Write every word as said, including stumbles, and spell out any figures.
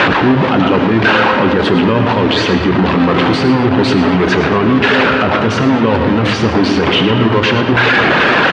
مرحوم علامه آیت الله حاج سید محمد حسین حسینی تهرانی قدس الله نفسه الزکیه می باشد.